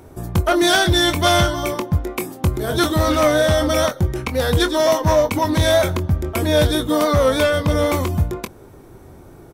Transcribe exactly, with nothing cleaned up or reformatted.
I'm any bam. Me a jugo no yamra. Me a jugo bo me. Me a jugo no yamra.